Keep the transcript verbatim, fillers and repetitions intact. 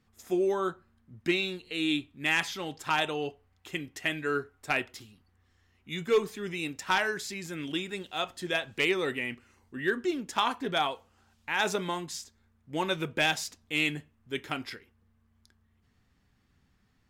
for being a national title contender type team. You go through the entire season leading up to that Baylor game where you're being talked about as amongst one of the best in the country.